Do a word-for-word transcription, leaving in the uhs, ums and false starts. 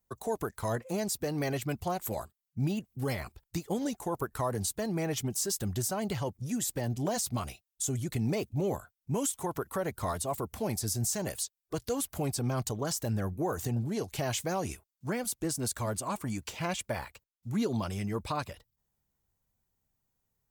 or corporate card and spend management platform. Meet Ramp, the only corporate card and spend management system designed to help you spend less money so you can make more. Most corporate credit cards offer points as incentives, but those points amount to less than their worth in real cash value. Ramp's business cards offer you cash back, real money in your pocket.